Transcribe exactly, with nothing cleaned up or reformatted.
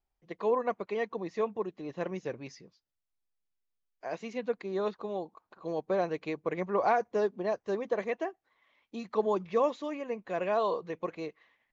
te cobro una pequeña comisión por utilizar mis servicios. Así siento que ellos como, como operan, de que, por ejemplo, ah, te, doy- mira, te doy mi tarjeta y como yo soy el encargado de, porque